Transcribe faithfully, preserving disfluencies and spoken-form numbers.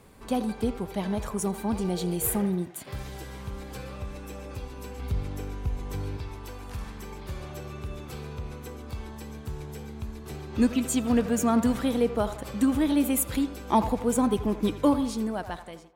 Qualité pour permettre aux enfants d'imaginer sans limite. Nous cultivons le besoin d'ouvrir les portes, d'ouvrir les esprits en proposant des contenus originaux à partager.